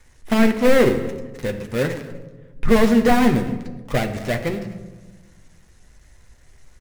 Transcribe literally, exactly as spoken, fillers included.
Fine clay, said the first. Pearls and diamonds, cried the second.